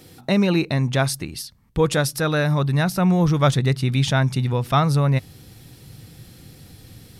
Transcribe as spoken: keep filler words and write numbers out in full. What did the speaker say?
Emily and Justice. Počas celého dňa sa môžu vaše deti vyšantiť vo fanzóne